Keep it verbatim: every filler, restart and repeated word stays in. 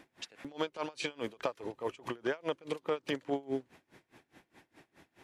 Momentan mașina nu e dotată cu cauciucurile de iarnă pentru că timpul